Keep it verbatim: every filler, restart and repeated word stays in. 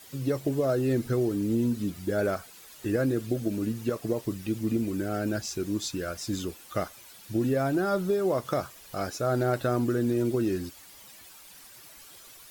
lijja kubaayo empewo nnyingi ddala era n'ebbugumu lijja kuba ku diguli munaana Celsius zokka. Buli anaava ewaka asaana atambule n'engoye